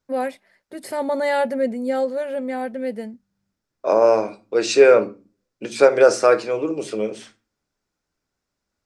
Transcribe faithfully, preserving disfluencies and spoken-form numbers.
Var. Lütfen bana yardım edin. Yalvarırım yardım edin. Ah başım. Lütfen biraz sakin olur musunuz?